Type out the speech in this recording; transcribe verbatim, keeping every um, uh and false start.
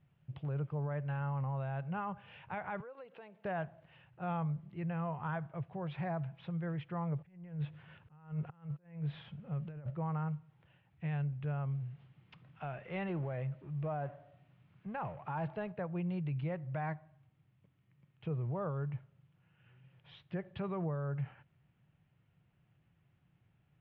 political right now and all that. No, I, I really think that, um, you know, I, of course, have some very strong opinions on, on things uh, that have gone on. And um, uh, anyway, but no, I think that we need to get back to the Word, stick to the Word,